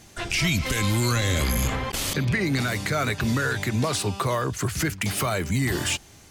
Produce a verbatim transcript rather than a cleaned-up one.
Jeep and Ram. And being an iconic American muscle car for fifty-five years,